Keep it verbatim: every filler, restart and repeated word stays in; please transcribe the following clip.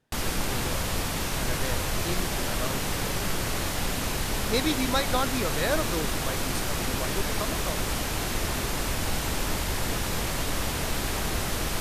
Maybe we might not be aware of those who might be studying the Bible to come across.